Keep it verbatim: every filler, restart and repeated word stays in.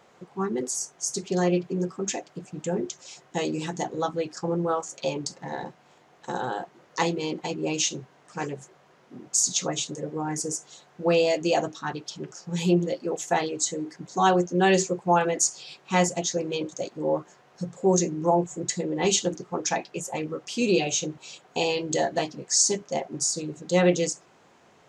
requirements stipulated in the contract. If you don't, uh, you have that lovely Commonwealth and uh, uh, A-man aviation kind of situation that arises where the other party can claim that your failure to comply with the notice requirements has actually meant that your purported wrongful termination of the contract is a repudiation, and uh, they can accept that and sue you for damages.